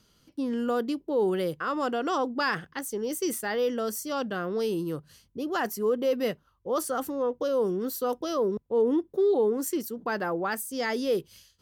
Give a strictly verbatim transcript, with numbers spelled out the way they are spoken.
kí n lọ dípò rẹ̀. Àwọn ọ̀dọ́ náà gbà, Asírí sì sáré lọ sí ọ̀dọ̀ àwọn èèyàn. Nígbà tí ó débẹ̀, ó sọ fún wọn pé òun sọ pé òun kú òun sì tún padà wá sí ayé.